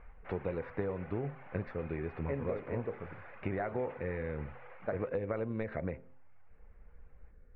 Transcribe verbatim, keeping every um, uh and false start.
το τελευταίο του, δεν ξέρω αν το είδες, του Μαυροβάσκου. Κυριάκο, έβαλε με χαμέ.